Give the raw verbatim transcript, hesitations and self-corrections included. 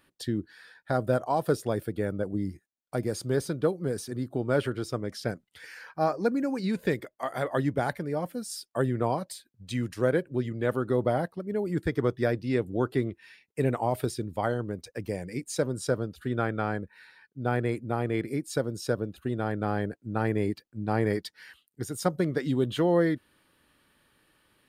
to have that office life again that we, I guess, miss and don't miss in equal measure to some extent. Uh, let me know what you think. Are, are you back in the office? Are you not? Do you dread it? Will you never go back? Let me know what you think about the idea of working in an office environment again. eight seven seven, three nine nine, nine eight nine eight, eight seven seven, three nine nine, nine eight nine eight. Is it something that you enjoy?